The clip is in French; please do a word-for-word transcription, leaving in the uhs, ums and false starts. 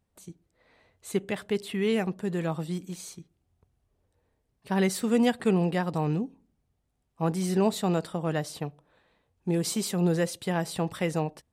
c'est perpétuer un peu de leur vie ici. Car les souvenirs que l'on garde en nous en disent long sur notre relation, mais aussi sur nos aspirations présentes